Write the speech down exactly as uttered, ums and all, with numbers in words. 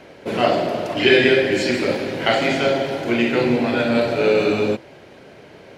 ولاية بصفة حثيثة واللي كونه معناها